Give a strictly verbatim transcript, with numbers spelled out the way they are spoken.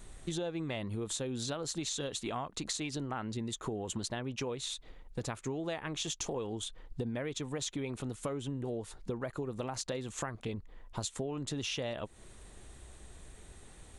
Deserving men who have so zealously searched the Arctic seas and lands in this cause must now rejoice that after all their anxious toils, the merit of rescuing from the frozen north the record of the last days of Franklin has fallen to the share of